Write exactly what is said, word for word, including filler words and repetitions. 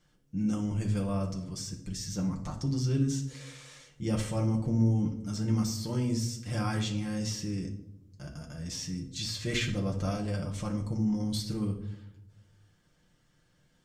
não revelado, você precisa matar todos eles, e a forma como as animações reagem a esse, a esse desfecho da batalha, a forma como o monstro